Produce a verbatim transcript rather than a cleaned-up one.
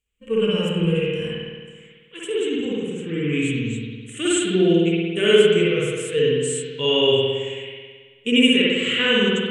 podle vás důležité? I think it's important for three reasons. First of all, it does give us a sense of, in effect, how much